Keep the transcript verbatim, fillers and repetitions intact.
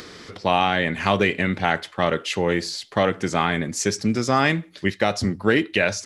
apply and how they impact product choice, product design, and system design. We've got some great guests